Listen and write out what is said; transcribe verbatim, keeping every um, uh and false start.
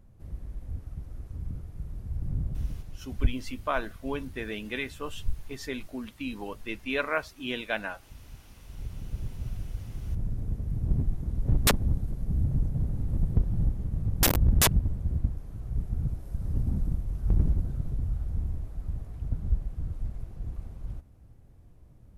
Su principal fuente de ingresos es el cultivo de tierras y el ganado.